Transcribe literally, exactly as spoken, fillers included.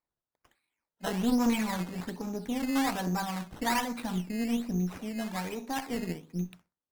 Raggiungono inoltre il secondo turno ad Albano Laziale, Ciampino, Fiumicino, Gaeta e Rieti.